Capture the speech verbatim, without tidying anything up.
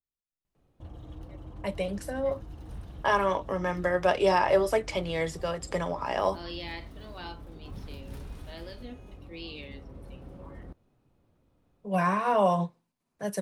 I think so. I don't remember, but yeah, it was, like, ten years ago, it's been a while. Oh, yeah, it's been a while for me too, but I lived there for three years in Singapore. Wow. That's